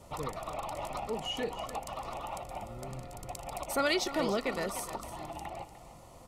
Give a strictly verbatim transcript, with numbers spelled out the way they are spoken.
Oh shit. Somebody should come look at this.